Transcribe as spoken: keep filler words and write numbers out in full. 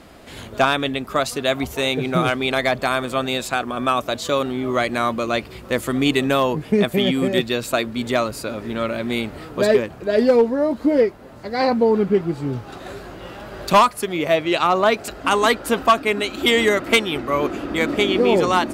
diamond encrusted everything, you know what I mean? I got diamonds on the inside of my mouth. I'd show them to you right now, but like they're for me to know and for you to just like be jealous of, you know what I mean? What's now, good? Now, yo, real quick, I got a bone to pick with you. Talk to me, Heavy. I like to, I like to fucking hear your opinion, bro. Your opinion yo, means a lot.